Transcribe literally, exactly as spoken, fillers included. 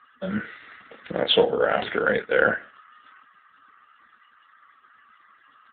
And that's what we're after right there.